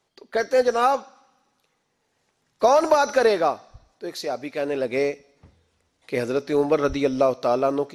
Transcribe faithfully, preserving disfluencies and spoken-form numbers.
तो कहते हैं जनाब कौन बात करेगा? तो एक सहाबी कहने लगे कि हजरत उमर रदी अल्लाह ताला अन्हु की